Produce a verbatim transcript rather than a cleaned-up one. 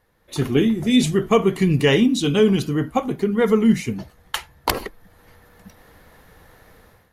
Collectively, these Republican gains are known as the Republican Revolution.